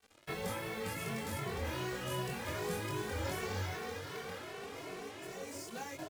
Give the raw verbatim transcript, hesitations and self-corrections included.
It's like